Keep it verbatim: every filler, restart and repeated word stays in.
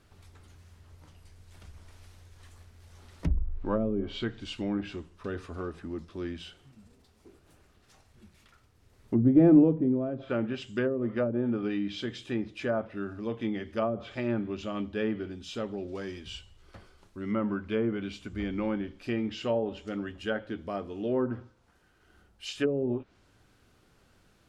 Riley is sick this morning, so pray for her if you would, please. We began looking last time, just barely got into the sixteenth chapter, looking at God's hand was on David in several ways. Remember, David is to be anointed king. Saul has been rejected by the Lord. Still,